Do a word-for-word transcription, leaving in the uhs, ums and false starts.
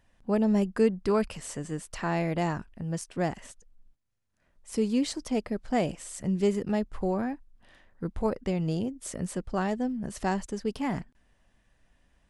One of my good Dorcases is tired out and must rest. So you shall take her place and visit my poor, report their needs, and supply them as fast as we can."